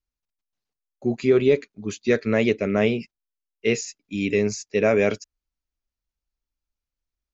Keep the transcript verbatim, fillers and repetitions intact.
Cookie horiek guztiak nahi eta nahi ez irenstera behartzen dituzte.